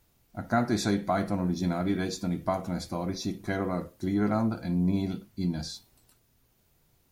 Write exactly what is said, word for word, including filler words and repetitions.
Accanto ai sei Python originali recitano i partner storici Carol Cleveland e Neil Innes.